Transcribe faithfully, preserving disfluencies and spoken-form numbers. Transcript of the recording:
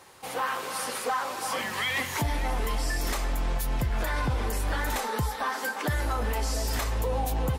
Glamorous, glamorous, glamorous, glamorous, ooh.